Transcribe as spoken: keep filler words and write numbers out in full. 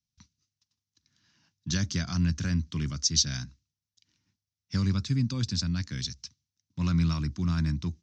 Jack ja Anne Trent tulivat sisään. He olivat hyvin toistensa näköiset. Molemmilla oli punainen tukka